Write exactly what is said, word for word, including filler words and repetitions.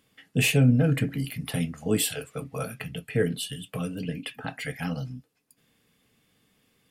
The show notably contained voice-over work and appearances by the late Patrick Allen.